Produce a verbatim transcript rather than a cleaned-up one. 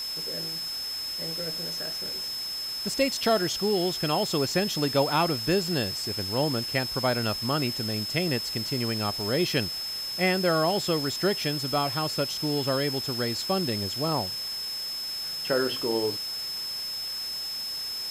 in, in growth and assessments. The state's charter schools can also essentially go out of business if enrollment can't provide enough money to maintain its continuing operation. And there are also restrictions about how such schools are able to raise funding as well. Charter schools